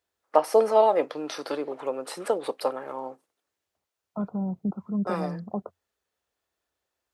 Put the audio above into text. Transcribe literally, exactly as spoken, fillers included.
낯선 사람이 문 두드리고 그러면 진짜 무섭잖아요. 맞아요. 진짜 그런 예. 경험 어떻